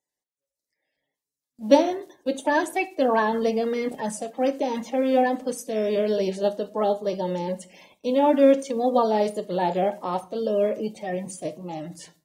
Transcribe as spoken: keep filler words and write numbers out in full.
Then, we transect the round ligament and separate the anterior and posterior leaves of the broad ligament in order to mobilize the bladder of the lower uterine segment.